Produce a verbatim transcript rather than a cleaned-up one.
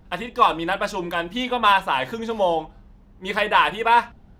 อาทิตย์ก่อนมีนัดประชุมกันพี่ก็มาสายครึ่งชั่วโมงมีใครด่าพี่ปะ